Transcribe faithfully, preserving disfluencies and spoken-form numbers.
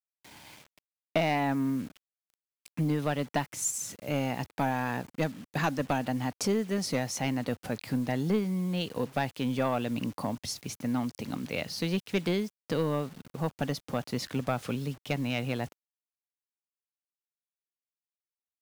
Um, nu var det dags eh, att bara, jag hade bara den här tiden så jag signade upp för Kundalini och varken jag eller min kompis visste någonting om det. Så gick vi dit och hoppades på att vi skulle bara få ligga ner hela